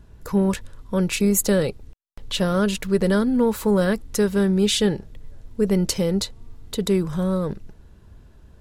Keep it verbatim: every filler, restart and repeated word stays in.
Court on Tuesday, charged with an unlawful act of omission with intent to do harm.